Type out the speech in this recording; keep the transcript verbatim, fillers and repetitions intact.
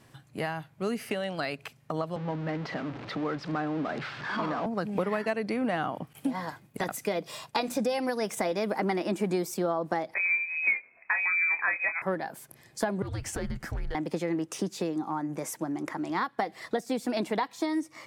Yeah, really feeling like a level of momentum towards my own life, you know? Like, yeah. what do I got to do now? Yeah, that's yeah. good. And today I'm really excited. I'm going to introduce you all, but heard of. So I'm really excited, Kalina, because you're going to be teaching on This Women coming up. But let's do some introductions.